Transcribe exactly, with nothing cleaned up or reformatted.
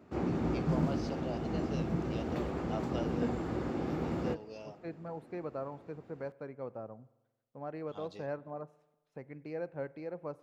E commerce चल रहा है ना जैसे, या तो आपका जो है उससे हो गया। उससे मैं उसके ही बता रहा हूँ, उसके सबसे बेस्ट तरीका बता रहा हूँ। तुम्हारी ये हाँ बताओ, जी। शहर तुम्हारा सेकंड ईयर है, थर्ड ईयर है, फर्स्ट